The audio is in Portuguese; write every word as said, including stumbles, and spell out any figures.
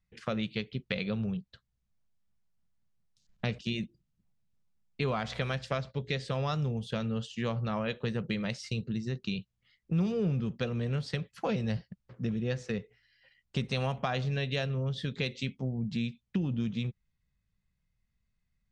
Eu falei que aqui pega muito. Aqui eu acho que é mais fácil porque é só um anúncio. Anúncio de jornal é coisa bem mais simples aqui. No mundo, pelo menos sempre foi, né? Deveria ser. Que tem uma página de anúncio que é tipo de tudo, de